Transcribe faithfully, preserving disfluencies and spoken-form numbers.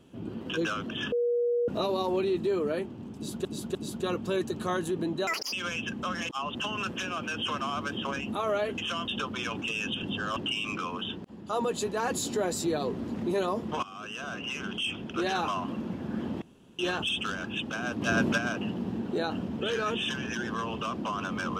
The Ducks. Oh, well, what do you do, right? Just, just, just got to play with the cards we've been dealt. Anyways, okay, I was pulling the pin on this one, obviously. All right. So I'm still be okay as your team goes. How much did that stress you out, you know? Well, yeah, huge. Look yeah. Huge yeah. stress. Bad, bad, bad. Yeah, right on. As soon as we rolled up on him, it was